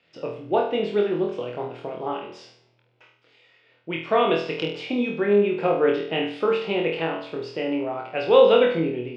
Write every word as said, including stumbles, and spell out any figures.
of what things really looked like on the front lines. We promise to continue bringing you coverage and first-hand accounts from Standing Rock, as well as other communities